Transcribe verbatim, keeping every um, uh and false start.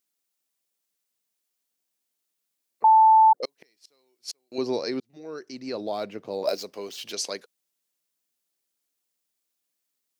Okay, so so it was a it was more ideological as opposed to just like